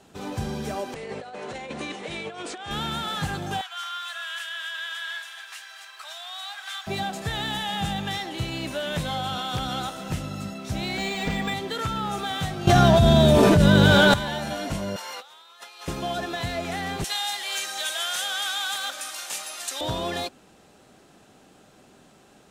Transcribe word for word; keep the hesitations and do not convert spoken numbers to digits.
Jag vet att leidit ei on saanut bevara. Kom jag stömen liverna. Skyr min drömmen jag åker. Var mig en geliefde lag.